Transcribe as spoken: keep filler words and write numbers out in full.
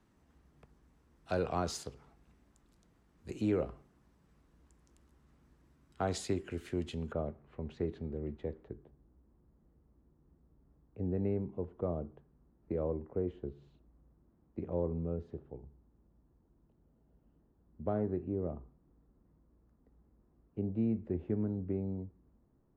Al-Asr, the era. I seek refuge in God from Satan the rejected. In the name of God, the All-Gracious, the All-Merciful. By the era. Indeed, the human being